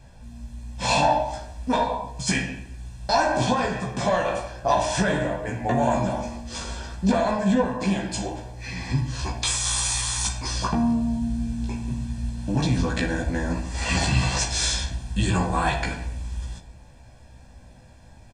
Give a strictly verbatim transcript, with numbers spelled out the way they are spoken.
Huh. Well, see, I played the part of Alfredo in Moana. Yeah, on the European tour. What are you looking at, man? You don't like it.